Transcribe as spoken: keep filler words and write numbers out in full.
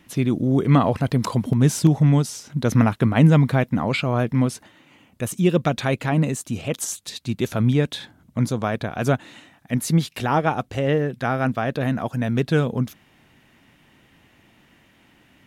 C D U immer auch nach dem Kompromiss suchen muss, dass man nach Gemeinsamkeiten Ausschau halten muss, dass ihre Partei keine ist, die hetzt, die diffamiert und so weiter. Also ein ziemlich klarer Appell daran weiterhin auch in der Mitte und